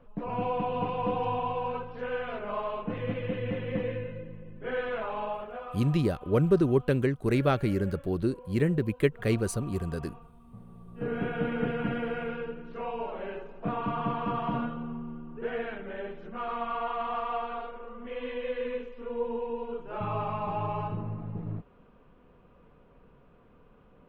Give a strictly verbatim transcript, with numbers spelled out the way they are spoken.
India ஒன்பது ஓட்டங்கள் குறைவாக இருந்தபோது இரண்டு விக்கெட் கைவசம் இருந்தது.